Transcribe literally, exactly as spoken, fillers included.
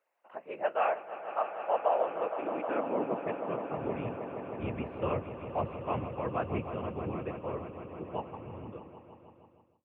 ষাঠি হাজাৰ সাতশ বাৱন্ন কিলোমিটাৰ বৰ্গক্ষেত্ৰত সামৰি ই বিশ্বৰ অষ্টম সৰ্বাধিক জনবহুল দেশৰ উপখণ্ড।